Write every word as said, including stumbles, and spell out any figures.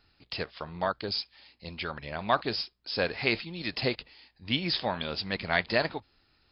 tip from Marcus in Germany. Now Marcus said, hey, if you need to take these formulas and make an identical